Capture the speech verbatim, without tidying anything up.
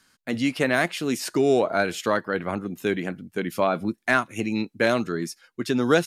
And you can actually score at a strike rate of one thirty, one thirty-five without hitting boundaries, which in the rest